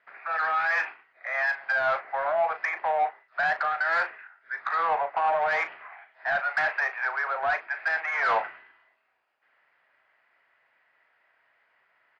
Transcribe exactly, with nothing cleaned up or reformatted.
Sunrise, and uh, for all the people back on Earth, the crew of Apollo eight has a message that we would like to send to you.